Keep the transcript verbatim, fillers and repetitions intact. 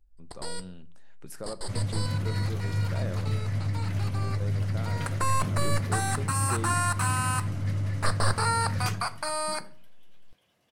Então, por isso que ela pediu pra resolver isso pra ela. Aí, no caso, eu, eu pensei...